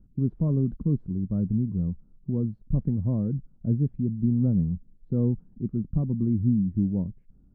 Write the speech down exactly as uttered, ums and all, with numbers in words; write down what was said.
He was followed closely by the Negro, who was puffing hard, as if he had been running, so it was probably he who watched.